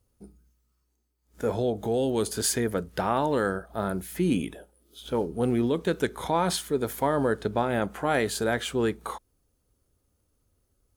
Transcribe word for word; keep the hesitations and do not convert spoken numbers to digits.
the whole goal was to save a dollar on feed. So when we looked at the cost for the farmer to buy on price, it actually